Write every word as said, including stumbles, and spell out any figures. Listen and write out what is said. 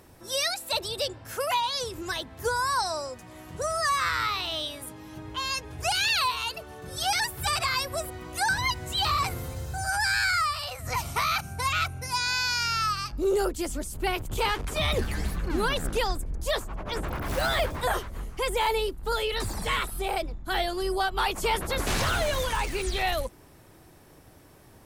You said you didn't crave my gold! Lies! And then you said I was gorgeous! Lies! No disrespect, Captain! My skills just as good uh, as any fleet assassin! I only want my chance to show you what I can do!